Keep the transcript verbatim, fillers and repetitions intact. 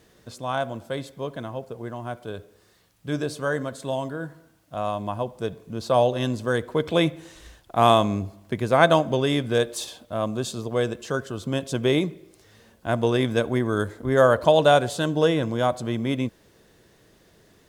It's live on Facebook, and I hope that we don't have to do this very much longer. Um, I hope that this all ends very quickly, um, because I don't believe that um, this is the way that church was meant to be. I believe that we were we are a called out assembly, and we ought to be meeting